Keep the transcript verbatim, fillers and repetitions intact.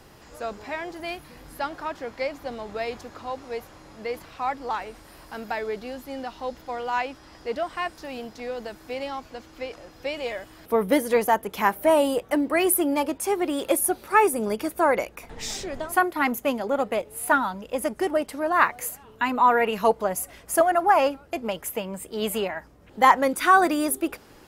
So apparently, Song culture gives them a way to cope with this hard life, and by reducing the hope for life, they don't have to endure the feeling of the fa failure. For visitors at the cafe, embracing negativity is surprisingly cathartic. Sometimes being a little bit Song is a good way to relax. I'm already hopeless, so in a way, it makes things easier. That mentality is becoming